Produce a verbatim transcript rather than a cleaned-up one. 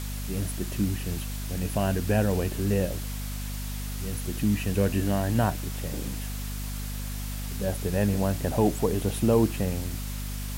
the institutions, when they find a better way to live, the institutions are designed not to change. The best that anyone can hope for is a slow change,